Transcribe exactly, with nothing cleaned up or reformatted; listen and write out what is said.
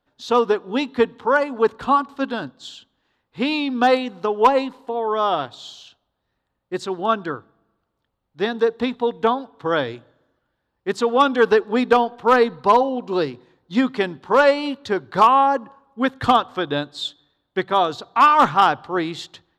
so that we could pray with confidence. He made the way for us. It's a wonder then that people don't pray. It's a wonder that we don't pray boldly. You can pray to God with confidence because our high priest